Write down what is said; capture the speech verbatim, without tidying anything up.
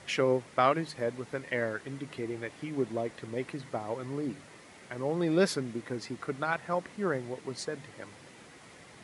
Shove bowed his head with an air indicating that he would like to make his bow and leave, and only listened because he could not help hearing what was said to him.